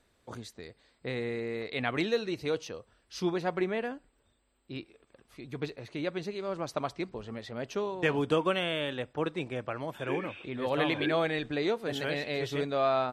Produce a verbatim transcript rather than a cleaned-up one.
cogiste. Eh, en abril del dieciocho, subes a primera y... Yo pensé, es que ya pensé que íbamos hasta más tiempo. Se me, se me ha hecho... Debutó con el Sporting, que palmó cero uno. Y luego le eliminó en el playoff, en, es, en, eh, sí, subiendo sí. a...